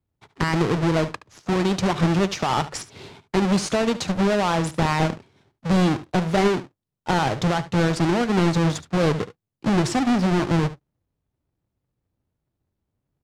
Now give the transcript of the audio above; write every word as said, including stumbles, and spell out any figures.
and it would be like forty to one hundred trucks. And we started to realize that the event uh, directors and organizers would, you know, sometimes we weren't really